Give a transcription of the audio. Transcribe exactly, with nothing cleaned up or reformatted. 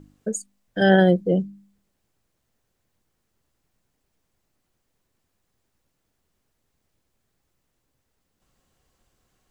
Pues, ah, ya.